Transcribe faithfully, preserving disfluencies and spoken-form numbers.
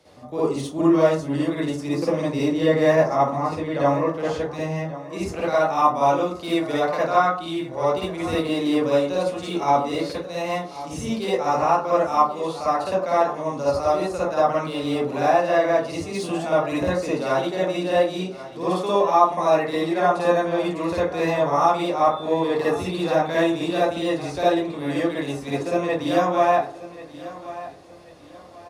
को school wise video के description में दे दिया गया है, आप वहां से भी डाउनलोड कर सकते हैं। इस प्रकार आप बालोद के व्याख्याता की भौतिक विषय के लिए वरीयता सूची आप देख सकते हैं। इसी के आधार पर आपको साक्षात्कार एवं दस्तावेज सत्यापन के लिए बुलाया जाएगा, जिसकी सूचना पृथक से जारी कर दी जाएगी। दोस्तों, आप हमारे टेलीग्राम चैनल में भी जुड़ सकते हैं, वहाँ भी आपको वैकेंसी की जानकारी दी जाती है, जिसका लिंक वीडियो के डिस्क्रिप्शन में दिया हुआ है।